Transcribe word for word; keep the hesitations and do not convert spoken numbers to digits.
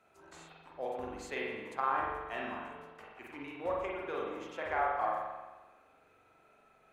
ultimately saving you time and money. If you need more capabilities, check out our